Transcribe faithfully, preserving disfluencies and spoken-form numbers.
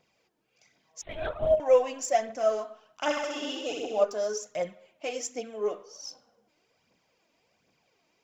Singapore Rowing Centre, I T E Headquarters and Hastings Roads.